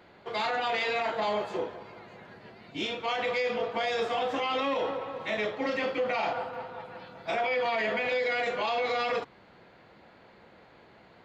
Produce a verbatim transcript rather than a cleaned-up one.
కారణాలు ఏదైనా కావచ్చు. ఈ పాటికి ముప్పై ఐదు సంవత్సరాలు నేను ఎప్పుడు చెప్తుంటా, అరవై మా ఎమ్మెల్యే గారి బావ గారు